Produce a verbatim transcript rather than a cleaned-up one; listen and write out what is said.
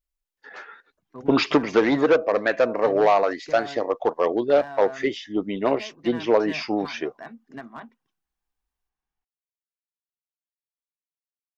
Uns tubs de vidre permeten regular la distància recorreguda pel feix lluminós dins la dissolució.